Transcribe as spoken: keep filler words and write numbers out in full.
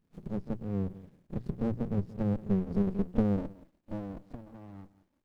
Basically, it's basically start things if you do uh, somehow